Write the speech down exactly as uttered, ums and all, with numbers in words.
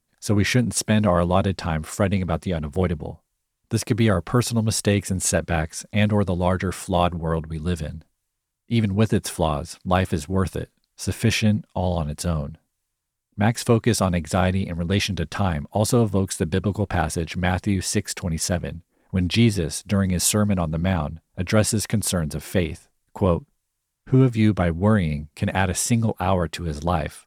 So we shouldn't spend our allotted time fretting about the unavoidable. This could be our personal mistakes and setbacks and or the larger flawed world we live in. Even with its flaws, life is worth it, sufficient all on its own. Mac's focus on anxiety in relation to time also evokes the biblical passage Matthew six twenty-seven, when Jesus, during his Sermon on the Mount, addresses concerns of faith. Quote, "Who of you by worrying can add a single hour to his life?